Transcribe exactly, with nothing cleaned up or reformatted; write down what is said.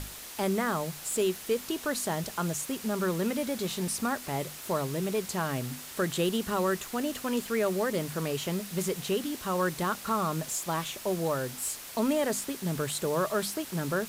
And now, save fifty percent on the Sleep Number Limited Edition Smart Bed for a limited time. For J D Power twenty twenty-three award information, visit j d power dot com slash awards. Only at a Sleep Number store or sleep number